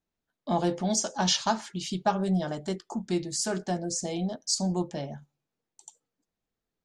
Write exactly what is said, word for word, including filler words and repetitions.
En réponse, Ashraf lui fit parvenir la tête coupée de Soltan Hossein, son beau-père.